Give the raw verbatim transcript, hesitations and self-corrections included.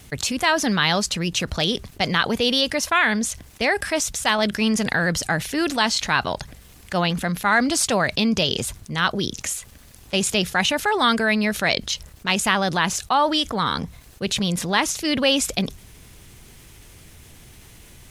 For two thousand miles to reach your plate, but not with eighty acres Farms. Their crisp salad greens and herbs are food less traveled, going from farm to store in days, not weeks. They stay fresher for longer in your fridge. My salad lasts all week long, which means less food waste and